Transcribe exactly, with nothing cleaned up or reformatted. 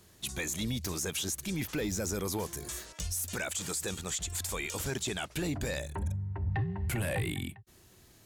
Bez limitu ze wszystkimi w Play za zero złotych. Sprawdź dostępność w Twojej ofercie na play kropka p l. Play.